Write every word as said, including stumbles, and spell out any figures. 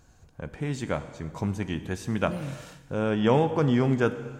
페이지가 지금 검색이 됐습니다. 네. 어, 영어권 이용자